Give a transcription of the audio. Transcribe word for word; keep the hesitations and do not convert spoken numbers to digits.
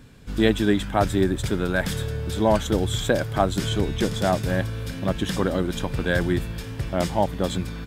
the edge of these pads here that's to the left. There's a nice little set of pads that sort of juts out there, and I've just got it over the top of there with um, half a dozen